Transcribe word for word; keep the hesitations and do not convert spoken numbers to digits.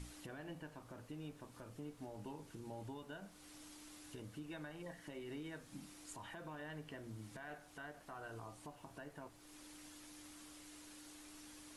كمان انت فكرتني فكرتني في موضوع في الموضوع ده. كان في جمعية خيرية صاحبها يعني كان بعت بعت على الصفحة بتاعتها